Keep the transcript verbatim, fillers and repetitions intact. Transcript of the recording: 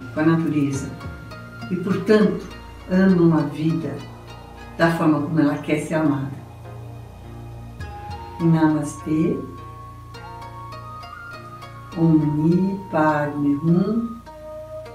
com a natureza e, portanto, amam a vida da forma como ela quer ser amada. Namastê. Om Mani Padme Hum.